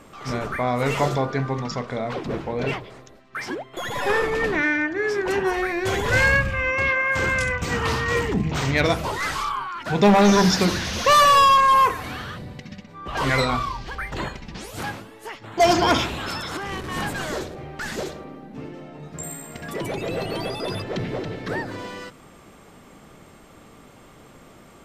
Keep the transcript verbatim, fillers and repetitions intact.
Eh, para ver cuánto tiempo nos va a quedar de poder. Mierda. Puta madre, ¿dónde estoy? Mierda. ¡No, Smash!